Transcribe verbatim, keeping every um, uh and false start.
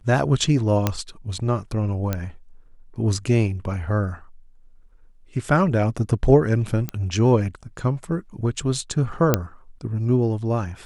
That which he lost was not thrown away, but was gained by her. He found out that the poor infant enjoyed the comfort which was to her the renewal of life.